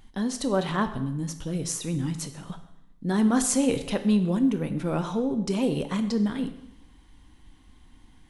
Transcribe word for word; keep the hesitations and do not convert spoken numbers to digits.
As to what happened in this place three nights ago, I must say it kept me wondering for a whole day and a night.